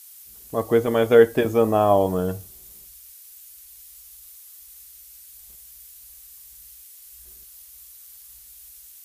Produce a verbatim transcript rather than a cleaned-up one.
Uma coisa mais artesanal, né?